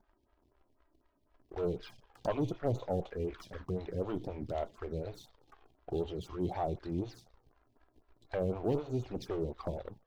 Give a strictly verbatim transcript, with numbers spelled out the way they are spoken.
which I'll need to press Alt eight and bring everything back for this. We'll just rehide these. And what is this material called?